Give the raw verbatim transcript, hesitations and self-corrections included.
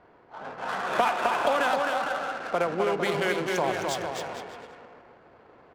But, order, but it will be heard in silence.